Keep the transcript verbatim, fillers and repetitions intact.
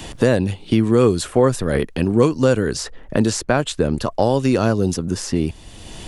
Then he rose forthright and wrote letters and dispatched them to all the islands of the sea.